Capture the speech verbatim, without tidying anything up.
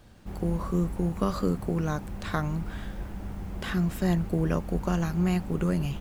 กูคือกูก็คือกูรักทั้งทั้งแฟนกูแล้วกูก็รักแม่กูด้วยไง